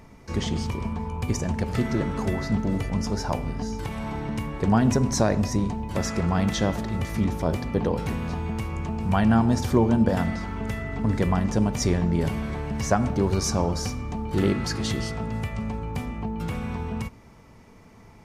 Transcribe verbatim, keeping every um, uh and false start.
Geschichte ist ein Kapitel im großen Buch unseres Hauses. Gemeinsam zeigen sie, was Gemeinschaft in Vielfalt bedeutet. Mein Name ist Florian Berndt und gemeinsam erzählen wir Sankt Josephshaus Lebensgeschichten.